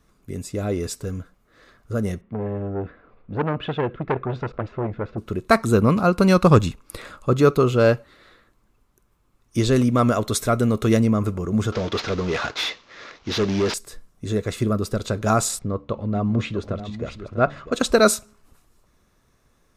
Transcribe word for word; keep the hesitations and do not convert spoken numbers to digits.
Więc ja jestem za nie. Zenon pisze, że Twitter korzysta z państwowej infrastruktury. Tak, Zenon, ale to nie o to chodzi. Chodzi o to, że jeżeli mamy autostradę, no to ja nie mam wyboru. Muszę tą autostradą jechać. Jeżeli jest, jeżeli jakaś firma dostarcza gaz, no to ona musi dostarczyć ona gaz, musi prawda? Dostarczyć. Chociaż teraz